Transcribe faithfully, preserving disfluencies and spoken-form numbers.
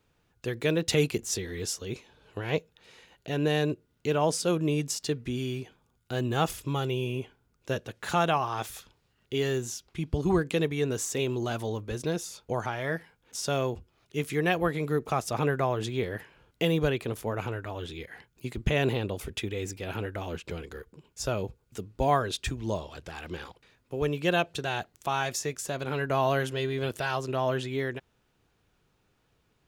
They're going to take it seriously, right? And then it also needs to be enough money that the cutoff is people who are going to be in the same level of business or higher. So if your networking group costs one hundred dollars a year, anybody can afford one hundred dollars a year. You can panhandle for two days and get one hundred dollars to join a group. So the bar is too low at that amount. But when you get up to that five, six, seven hundred dollars, maybe even one thousand dollars a year,